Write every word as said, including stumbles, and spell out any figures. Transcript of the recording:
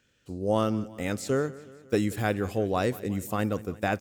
one answer that you've had your whole life, and you find out that that's